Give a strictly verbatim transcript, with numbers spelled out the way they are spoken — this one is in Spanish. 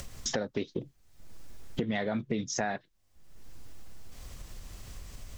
estrategia, que me hagan pensar.